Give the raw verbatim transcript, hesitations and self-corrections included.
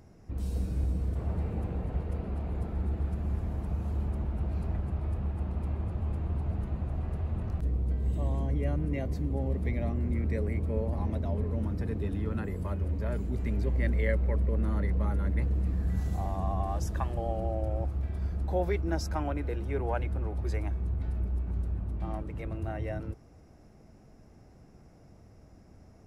Yan Timor Pengrang New Delhi ko amad auro mancha de Delhi na reba lungja utingzok yan airport to na reba na ne ah skango covid na skango ni Delhi ruani kun ruku jenga ah bigay mang na yan